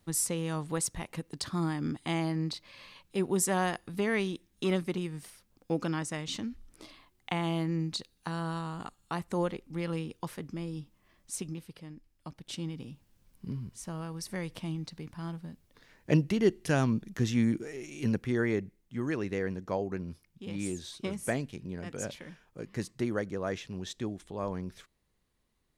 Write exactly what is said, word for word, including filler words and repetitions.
was C E O of Westpac at the time, and it was a very innovative organisation, and uh, I thought it really offered me significant opportunity. Mm. So I was very keen to be part of it. And did it, um, because you, in the period, you're really there in the golden yes. years yes. of banking, you know, that's but, true. Because deregulation was still flowing through.